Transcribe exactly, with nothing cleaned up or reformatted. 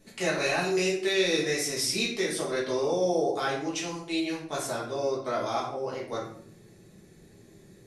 que realmente necesiten, sobre todo hay muchos niños pasando trabajo en cuanto